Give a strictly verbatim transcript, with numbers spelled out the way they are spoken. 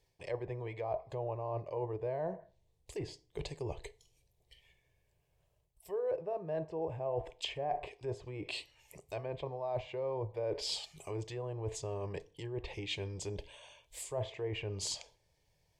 everything we got going on over there, please go take a look. For the mental health check this week, I mentioned on the last show that I was dealing with some irritations and frustrations